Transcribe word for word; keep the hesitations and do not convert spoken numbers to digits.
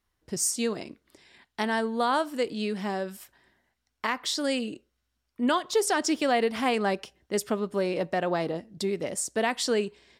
pursuing. And I love that you have actually not just articulated, hey, like there's probably a better way to do this, but actually